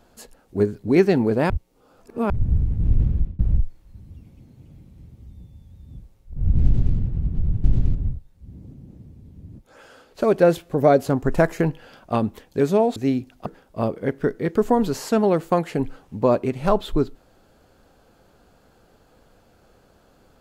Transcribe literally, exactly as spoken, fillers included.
with, with and without. So it does provide some protection. Um, there's also the, uh, it, per, it performs a similar function, but it helps with